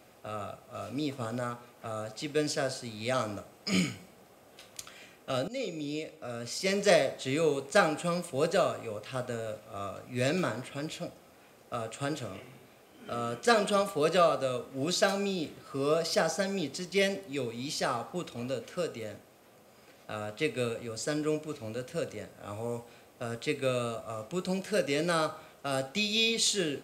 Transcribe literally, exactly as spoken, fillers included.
呃呃秘法呢，呃基本上是一样的。呃内密呃现在只有藏传佛教有它的呃圆满传承，呃传承。呃藏传佛教的无上密和下三密之间有以下不同的特点。呃这个有三种不同的特点，然后呃这个呃不同特点呢，呃第一是